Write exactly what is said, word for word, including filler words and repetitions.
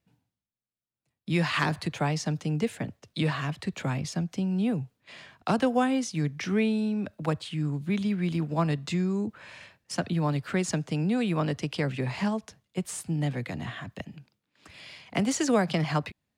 You have to try something different. You have to try something new. Otherwise, your dream, what you really, really want to do, some, you want to create something new, you want to take care of your health, it's never going to happen. And this is where I can help you.